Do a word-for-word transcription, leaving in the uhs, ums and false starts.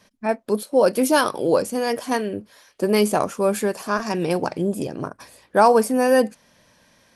还不错，就像我现在看的那小说是它还没完结嘛，然后我现在在